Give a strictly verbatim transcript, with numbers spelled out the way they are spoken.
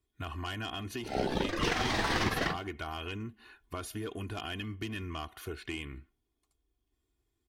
Nach meiner Ansicht besteht die eigentliche Frage darin, was wir unter einem Binnenmarkt verstehen.